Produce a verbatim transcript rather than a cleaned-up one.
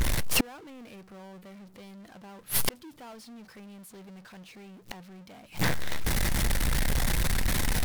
Throughout May and April, there have been about fifty thousand Ukrainians leaving the country every day.